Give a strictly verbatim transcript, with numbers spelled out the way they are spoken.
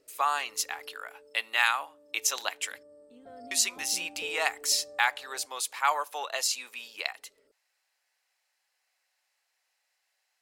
finds Acura, and now it's electric. Using the Z D X, Acura's most powerful S U V yet.